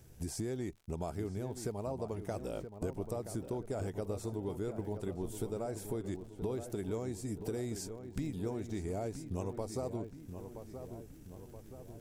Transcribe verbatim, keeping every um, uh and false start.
Disse ele, numa reunião semanal da bancada. O deputado citou que a arrecadação do governo com tributos federais foi de dois trilhões e três bilhões de reais no ano passado.